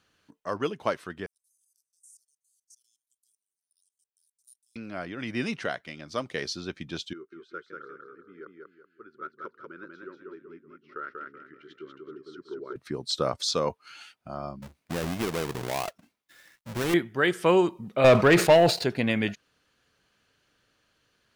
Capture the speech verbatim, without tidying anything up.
are really quite forgiving. Uh, you don't need any tracking in some cases if you just do a few seconds. Or maybe you, you put it about a couple minutes. You don't really need much tracking if you're just doing really super wide field stuff. So, um, yeah, you get away with a lot. Bray, Bray, Fo- uh, Bray Falls took an image